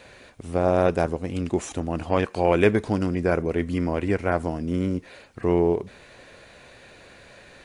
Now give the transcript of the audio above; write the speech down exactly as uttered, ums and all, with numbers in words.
و در واقع این گفتمان‌های غالب کنونی درباره بیماری روانی رو